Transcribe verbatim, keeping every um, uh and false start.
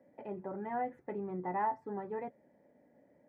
el torneo experimentará su mayor